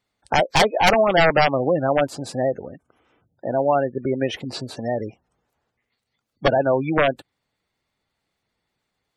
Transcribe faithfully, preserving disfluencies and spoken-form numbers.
I, I, I don't want Alabama to win. I want Cincinnati to win. And I want it to be a Michigan-Cincinnati. But I know you want